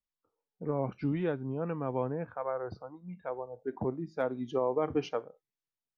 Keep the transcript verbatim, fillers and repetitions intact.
راهجویی از میان موانع خبررسانی می‌تواند به‌کلی سرگیجه‌آور بشود.